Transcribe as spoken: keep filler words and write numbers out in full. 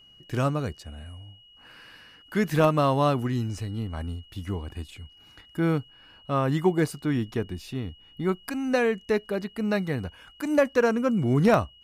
드라마가 있잖아요. 그 드라마와 우리 인생이 많이 비교가 되죠. 그, 아, 이 곡에서도 얘기하듯이 이거 끝날 때까지 끝난 게 아니다. 끝날 때라는 건 뭐냐?